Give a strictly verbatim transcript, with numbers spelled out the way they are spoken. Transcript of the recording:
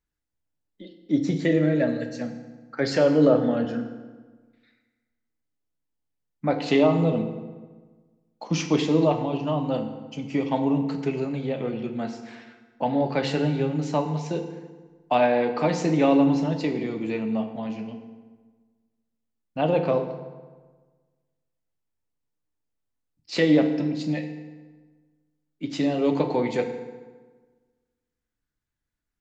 İ- İki kelimeyle anlatacağım. Kaşarlı lahmacun. Bak şeyi anlarım. Kuşbaşılı lahmacunu anlarım. Çünkü hamurun kıtırlığını ye öldürmez. Ama o kaşarın yağını salması eee, Kayseri yağlamasına çeviriyor güzelim lahmacunu. Nerede kaldı? Şey yaptım içine içine roka koyacak.